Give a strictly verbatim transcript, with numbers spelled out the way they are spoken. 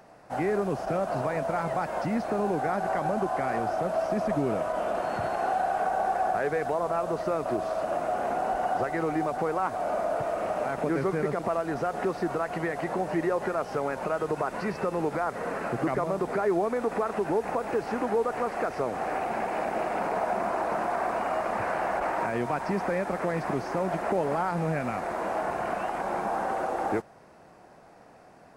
Zagueiro no Santos, vai entrar Batista no lugar de Camanducaia. O Santos se segura. Aí vem bola na área do Santos. Zagueiro Lima foi lá. E o jogo fica paralisado porque o Sidraque vem aqui conferir a alteração. A entrada do Batista no lugar do Camanducaia, o homem do quarto gol, que pode ter sido o gol da classificação. Aí o Batista entra com a instrução de colar no Renato.